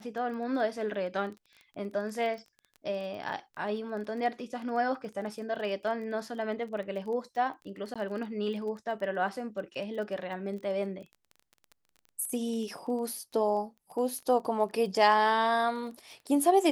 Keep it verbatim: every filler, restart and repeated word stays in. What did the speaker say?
casi todo el mundo es el reggaetón. Entonces eh, hay un montón de artistas nuevos que están haciendo reggaetón no solamente porque les gusta, incluso a algunos ni les gusta, pero lo hacen porque es lo que realmente vende. Sí, justo, justo, como que ya, mm, quién sabe de